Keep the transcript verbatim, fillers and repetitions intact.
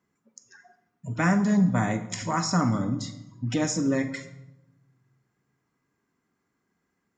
Abandoned by Thrasamund, Gesalec.